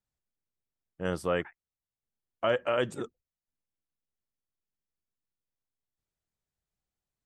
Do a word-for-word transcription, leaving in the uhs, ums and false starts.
And it's like I I